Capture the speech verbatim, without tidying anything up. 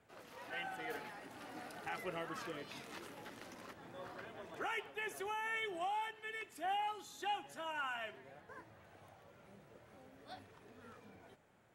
Main theater. Halfwood Harbor Stage. Right this way, one minute till showtime!